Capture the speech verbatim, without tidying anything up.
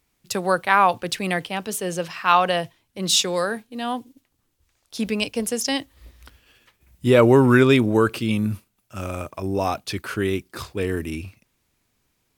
to work out between our campuses of how to ensure, you know, keeping it consistent? Yeah, we're really working uh, a lot to create clarity